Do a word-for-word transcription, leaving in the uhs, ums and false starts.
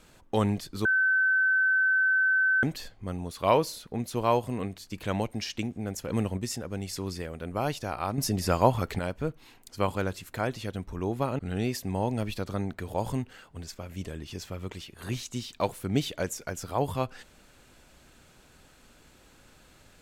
Und so, man muss raus, um zu rauchen, und die Klamotten stinken dann zwar immer noch ein bisschen, aber nicht so sehr. Und dann war ich da abends in dieser Raucherkneipe, es war auch relativ kalt, ich hatte einen Pullover an, und am nächsten Morgen habe ich da dran gerochen und es war widerlich, es war wirklich richtig, auch für mich als, als Raucher,